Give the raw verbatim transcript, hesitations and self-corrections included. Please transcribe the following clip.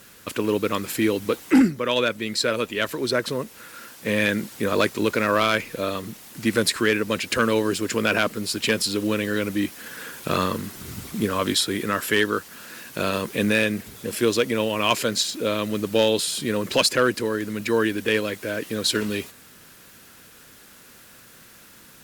left a little bit on the field. But but all that being said, I thought the effort was excellent. And, you know, I like the look in our eye. Um, defense created a bunch of turnovers, which when that happens, the chances of winning are going to be, um, you know, obviously in our favor. Um, and then it feels like, you know, on offense, um, when the ball's, you know, in plus territory the majority of the day like that, you know, certainly